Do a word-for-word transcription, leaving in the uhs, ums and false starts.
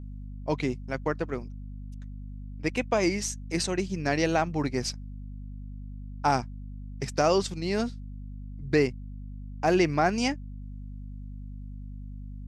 Ok, la cuarta pregunta. ¿De qué país es originaria la hamburguesa? A. Estados Unidos. B. Alemania.